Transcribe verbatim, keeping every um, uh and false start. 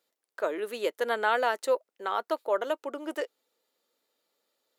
கழுவி எத்தனை நாள் ஆச்சோ, நாத்தம் குடல புடுங்குது.